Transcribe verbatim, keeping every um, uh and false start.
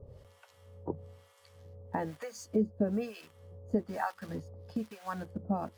"And this is for me," said the alchemist, keeping one of the pots.